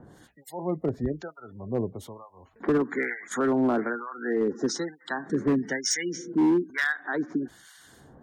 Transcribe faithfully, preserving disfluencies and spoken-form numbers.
Informa el presidente Andrés Manuel López Obrador. Creo que fueron alrededor de sesenta, sesenta y seis y ya hay